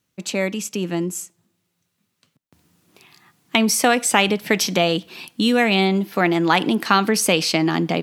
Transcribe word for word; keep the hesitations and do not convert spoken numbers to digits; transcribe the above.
Charity Stevens. I'm so excited for today. You are in for an enlightening conversation on diversity.